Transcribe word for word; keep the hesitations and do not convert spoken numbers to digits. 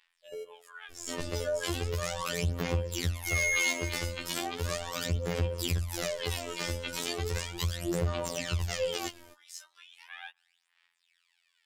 Recently had